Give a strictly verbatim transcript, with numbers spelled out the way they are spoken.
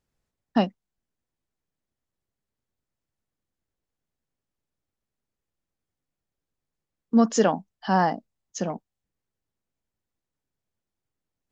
はい。もちろん。はい。もちろん。